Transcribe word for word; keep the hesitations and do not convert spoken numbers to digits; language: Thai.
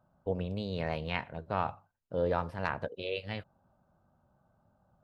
โอมินี่อะไรเงี้ยแล้วก็เออยอมสละตัวเองให้